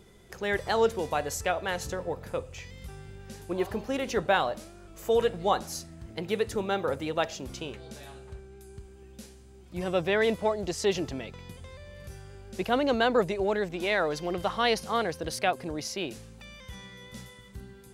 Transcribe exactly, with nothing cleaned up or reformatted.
declared eligible by the Scoutmaster or coach. When you've completed your ballot, fold it once and give it to a member of the election team. You have a very important decision to make. Becoming a member of the Order of the Arrow is one of the highest honors that a Scout can receive.